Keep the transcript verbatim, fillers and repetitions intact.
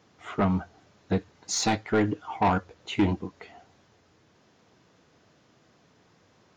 From the Sacred Harp Tunebook.